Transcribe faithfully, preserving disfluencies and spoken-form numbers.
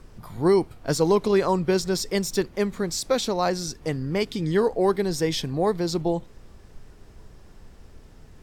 Group. As a locally owned business, Instant Imprint specializes in making your organization more visible